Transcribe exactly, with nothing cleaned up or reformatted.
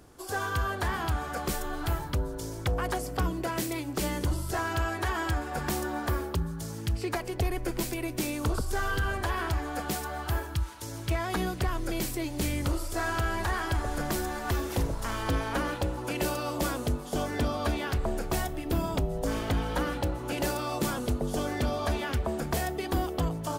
I just found an angel, Usana. She got the titty people pity, Usana. Girl, you got me singing, Usana. Ah, you know I'm so loyal, baby mo. Ah, you know I'm so loyal, baby mo. Oh oh